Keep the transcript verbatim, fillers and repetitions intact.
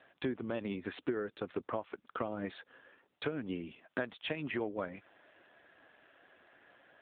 To the many the Spirit of the prophet cries, "Turn ye, and change your way."